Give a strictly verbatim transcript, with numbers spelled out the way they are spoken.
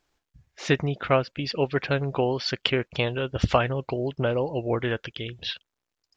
Sidney Crosby's overtime goal secured Canada the final gold medal awarded at the Games.